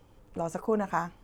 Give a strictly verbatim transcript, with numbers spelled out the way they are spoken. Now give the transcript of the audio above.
รอสักครู่นะคะ